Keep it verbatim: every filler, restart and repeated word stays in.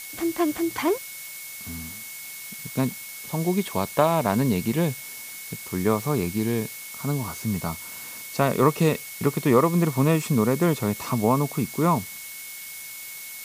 팡팡팡팡? 음, 그러니까 선곡이 좋았다라는 얘기를 돌려서 얘기를 하는 것 같습니다. 자, 이렇게 이렇게 또 여러분들이 보내주신 노래들 저희 다 모아놓고 있고요.